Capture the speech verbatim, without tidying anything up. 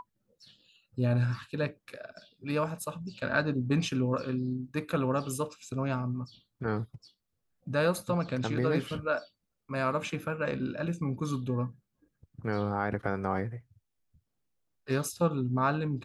يعني هحكي لك، ليا واحد صاحبي كان قاعد البنش اللي ورا الدكه اللي وراه بالظبط في ثانويه عامه. اه. ده يا اسطى ما كانش كان يقدر بينش. يفرق، ما يعرفش يفرق الالف من جوز الذره. اه، عارف انا النوعية دي. يا اسطى المعلم